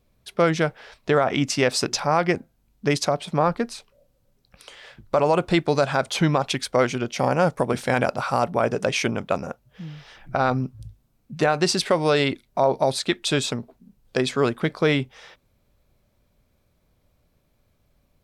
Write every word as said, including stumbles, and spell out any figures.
exposure. There are E T Fs that target these types of markets. But a lot of people that have too much exposure to China have probably found out the hard way that they shouldn't have done that. Mm. Um, now, this is probably, I'll, I'll skip to some these really quickly.